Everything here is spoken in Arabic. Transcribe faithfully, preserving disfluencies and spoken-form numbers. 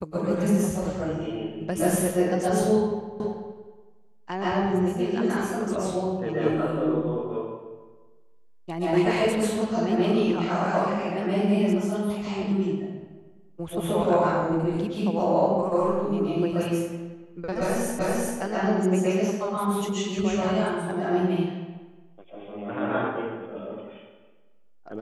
في جرعة السفر دي. بس بس كصوت انا أنا بالنسبة لي بالنسبة لي من الأحسن أحسن كصوت الأصوات هي الياباني برضه. يعني يعني بحب بحب صوتها صوتها كمان كمان فيها فيها أكتر أكتر حاجة كمان، كمان هي هي مثلا صوتها حلو جدا وصوت وصوت رائع رائع وبتجيب وبتجيب توافق توافق برضه برضه يعني يعني كويس. كويس. بس بس أنا أنا بالنسبة بالنسبة لي لي طبعا طبعا صوت صوت شيرين شيرين شوية شوية عن عن صوت صوت أماني. أماني. عشان أنا عارف إنك بتحب أماني.